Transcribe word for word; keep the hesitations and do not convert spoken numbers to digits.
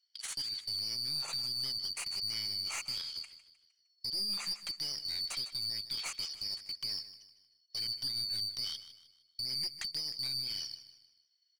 First, I want you to remember to the man on the stand. I'd always hit the garden and check on my desk after dark. I am bringing him back, and I look to dark me now.